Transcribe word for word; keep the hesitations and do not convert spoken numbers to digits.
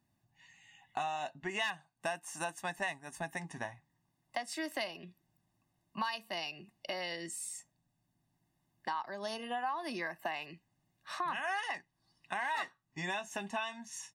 Uh, but yeah, that's that's my thing. That's my thing today. That's your thing. My thing is not related at all to your thing. Huh. All right. All right. Huh. You know, sometimes